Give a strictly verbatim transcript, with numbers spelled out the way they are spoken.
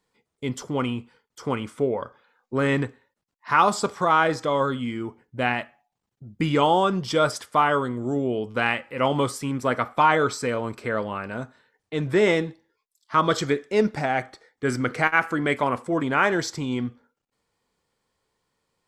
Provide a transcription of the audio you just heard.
in twenty twenty-four. Lynn, how surprised are you that beyond just firing Rhule, that it almost seems like a fire sale in Carolina? And then how much of an impact does McCaffrey make on a 49ers team